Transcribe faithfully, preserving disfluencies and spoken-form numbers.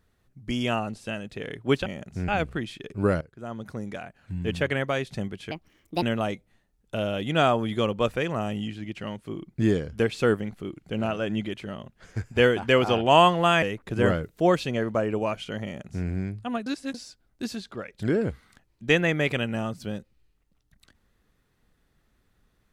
beyond sanitary, which hands mm-hmm. I appreciate. Right. Because I'm a clean guy. Mm-hmm. They're checking everybody's temperature. Okay. And they're like, uh, you know how when you go to a buffet line, you usually get your own food. Yeah. They're serving food. They're not letting you get your own. There there was a long line because they're right. forcing everybody to wash their hands. Mm-hmm. I'm like, this is this is great. Yeah. Then they make an announcement.